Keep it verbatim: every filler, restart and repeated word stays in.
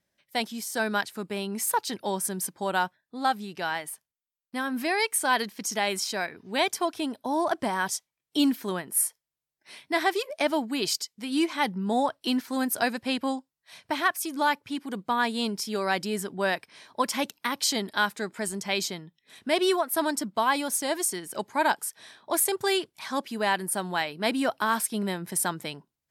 Thank you so much for being such an awesome supporter. Love you guys. Now, I'm very excited for today's show. We're talking all about influence. Now, have you ever wished that you had more influence over people? Perhaps you'd like people to buy into your ideas at work or take action after a presentation. Maybe you want someone to buy your services or products or simply help you out in some way. Maybe you're asking them for something.